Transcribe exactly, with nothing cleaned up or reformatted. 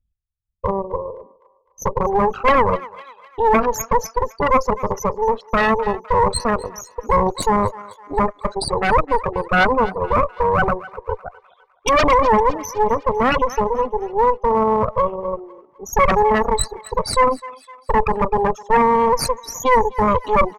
eh, se prendió el fuego y las estructuras al parecer no estaban del todo sanas. De hecho, los profesionales recomendaban abandonar toda la discoteca. Y bueno, luego decidieron tomar, hacer un mantenimiento, eh, hicieron una reestructuración, pero como que no fue suficiente y el